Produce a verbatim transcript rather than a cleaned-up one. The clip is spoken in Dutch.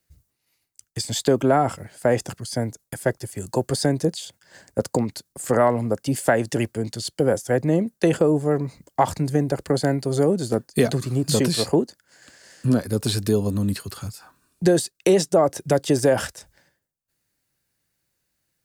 is een stuk lager. vijftig procent effective field goal percentage. Dat komt vooral omdat hij vijf driepunters per wedstrijd neemt. Tegenover achtentwintig procent of zo. Dus dat ja, doet hij niet super goed. Nee, dat is het deel wat nog niet goed gaat. Dus is dat dat je zegt...